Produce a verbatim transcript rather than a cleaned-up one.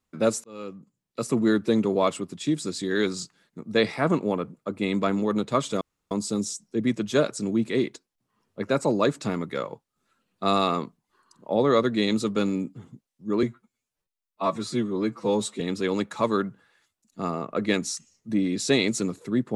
That's the that's the weird thing to watch with the Chiefs this year is they haven't won a, a game by more than a touchdown since they beat the Jets in week eight. Like, that's a lifetime ago. Um, all their other games have been really, obviously, really close games. They only covered uh, against the Saints in a three-point